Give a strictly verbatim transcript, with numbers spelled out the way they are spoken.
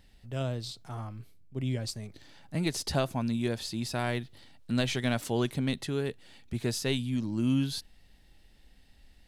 does. Um, what do you guys think? I think it's tough on the U F C side unless you're going to fully commit to it, because say you lose